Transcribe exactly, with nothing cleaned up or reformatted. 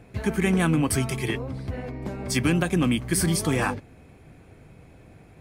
プレミアムもついてくる。自分だけのミックスリストや